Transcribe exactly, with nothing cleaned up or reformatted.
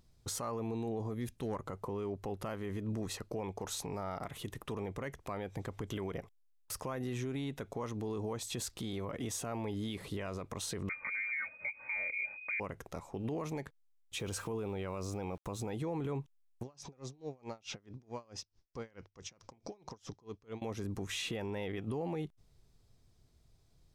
Писали минулого вівторка, коли у Полтаві відбувся конкурс на архітектурний проєкт пам'ятника Петлюрі. В складі журі також були гості з Києва, і саме їх я запросив до та художник. Через хвилину я вас з ними познайомлю. Власне, розмова наша відбувалась перед початком конкурсу, коли переможець був ще невідомий.